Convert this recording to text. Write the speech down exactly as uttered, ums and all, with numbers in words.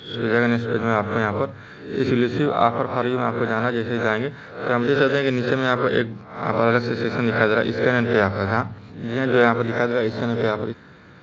में आपको यहाँ पर एक्सक्लूसिव ऑफर फॉर यू में आपको जाना, जैसे जाएंगे तो हम देख सकते हैं कि नीचे में आपको एक आप अलग से सेक्शन दिखाई दे रहा है स्कैन पे आपका, हाँ जो यहाँ पर दिखाई दे रहा है स्कैन पे आप